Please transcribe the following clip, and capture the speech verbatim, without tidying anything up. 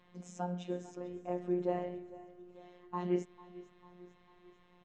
sumptuously every day, and his